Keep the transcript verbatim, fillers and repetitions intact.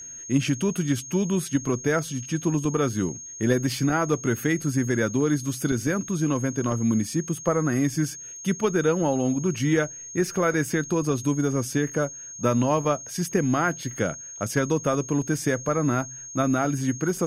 Instituto de Estudos de Protesto de Títulos do Brasil. Ele é destinado a prefeitos e vereadores dos trezentos e noventa e nove municípios paranaenses que poderão, ao longo do dia, esclarecer todas as dúvidas acerca da nova sistemática a ser adotada pelo T C E Paraná na análise de prestação